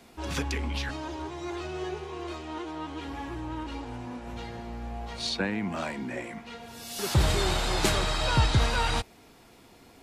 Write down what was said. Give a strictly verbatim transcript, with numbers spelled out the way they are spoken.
The danger. Say my name.